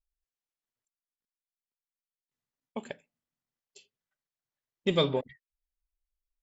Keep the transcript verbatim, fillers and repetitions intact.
Ok, di Balboni.